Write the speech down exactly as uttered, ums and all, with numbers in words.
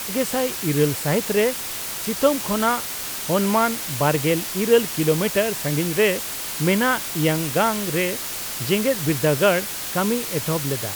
ᱵᱟᱨᱜᱮᱥᱟᱭ ᱤᱨᱟᱹᱞ ᱥᱟᱹᱦᱤᱛ ᱨᱮ ᱪᱤᱛᱳᱢ ᱠᱷᱚᱱᱟᱜ ᱚᱱᱢᱟᱱ ᱵᱟᱨᱜᱮᱞ ᱤᱨᱟᱹᱞ ᱠᱤᱞᱳᱢᱤᱴᱟᱨ ᱥᱟᱹᱜᱤᱧ ᱨᱮ ᱢᱮᱱᱟᱜ ᱤᱭᱟᱝᱜᱟᱝ ᱨᱮ ᱡᱮᱜᱮᱫ ᱵᱤᱨᱫᱟᱹᱜᱟᱲ ᱠᱟᱹᱢᱤ ᱮᱛᱚᱦᱚᱵ ᱞᱮᱫᱟ ᱾